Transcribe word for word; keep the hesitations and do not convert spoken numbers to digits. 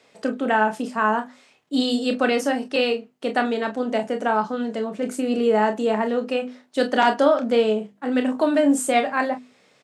estructurada, fijada. Y, y por eso es que, que también apunté a este trabajo donde tengo flexibilidad y es algo que yo trato de al menos convencer a la